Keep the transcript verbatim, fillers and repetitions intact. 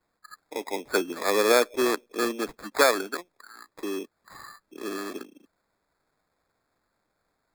o con sello. La verdad que es inexplicable, ¿no? Que, eh,